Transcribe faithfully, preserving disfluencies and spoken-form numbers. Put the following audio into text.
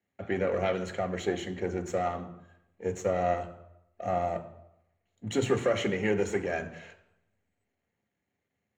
happy that we're having this conversation because it's um it's uh uh just refreshing to hear this again.